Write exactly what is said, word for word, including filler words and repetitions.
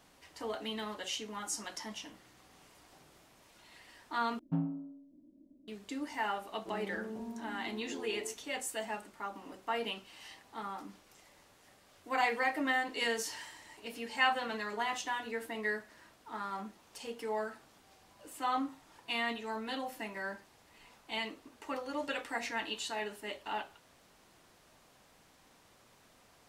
to let me know that she wants some attention. Um, you do have a biter, uh, and usually it's kids that have the problem with biting. Um, what I recommend is, if you have them and they're latched onto your finger, um, take your thumb and your middle finger and put a little bit of pressure on each side of the face. Uh,